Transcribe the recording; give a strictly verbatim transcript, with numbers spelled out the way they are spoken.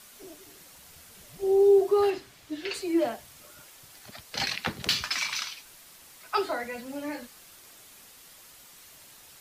Oh, guys, did you see that? I'm sorry, guys. I'm gonna have.